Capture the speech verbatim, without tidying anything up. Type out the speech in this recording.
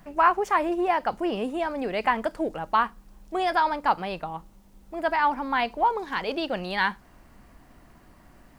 ว่าผู้ชายที่เฮี้ยกับผู้หญิงที่เฮี้ยมันอยู่ด้วยกันก็ถูกแล้วปะมึงจะเอามันกลับมาอีกเหรอมึงจะไปเอาทำไมกูว่ามึงหาได้ดีกว่านี้นะ